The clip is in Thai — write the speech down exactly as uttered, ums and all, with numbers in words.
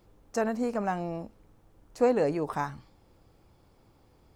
เจ้าหน้าที่กำลังช่วยเหลืออยู่ค่ะ